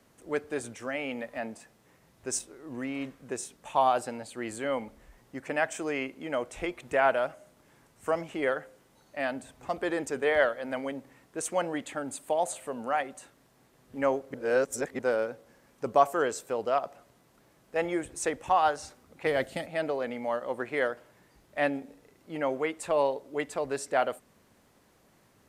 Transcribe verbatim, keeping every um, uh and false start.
with this drain and this read, this pause and this resume, you can actually, you know, take data from here and pump it into there, and then when this one returns false from right, you know, the, the, the buffer is filled up. Then you say pause, okay, I can't handle anymore over here, and you know, wait till, wait till this data